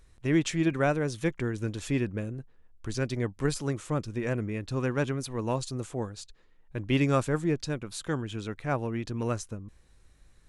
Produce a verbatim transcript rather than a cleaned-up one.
They retreated rather as victors than defeated men, presenting a bristling front to the enemy until their regiments were lost in the forest, and beating off every attempt of skirmishers or cavalry to molest them.